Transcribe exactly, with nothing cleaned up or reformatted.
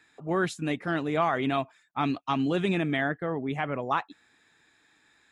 worse than they currently are. You know, I'm I'm living in America where we have it a lot